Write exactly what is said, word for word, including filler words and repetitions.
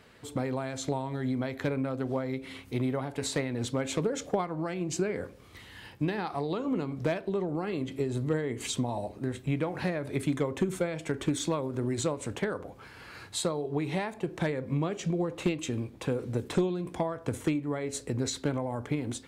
may last longer, you may cut another way, and you don't have to sand as much. So there's quite a range there. Now, aluminum, that little range is very small. There's, you don't have, if you go too fast or too slow, the results are terrible. So we have to pay much more attention to the tooling part, the feed rates, and the spindle R P Ms.